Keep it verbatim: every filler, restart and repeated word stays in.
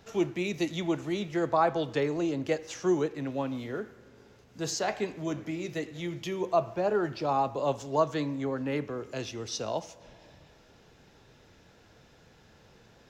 would be that you would read your Bible daily and get through it in one year. The second would be that you do a better job of loving your neighbor as yourself.